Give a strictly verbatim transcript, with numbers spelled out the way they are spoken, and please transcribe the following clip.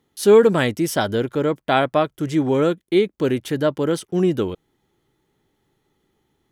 चड म्हायती सादर करप टाळपाक तुजी वळख एक परिच्छेदा परस उणी दवर.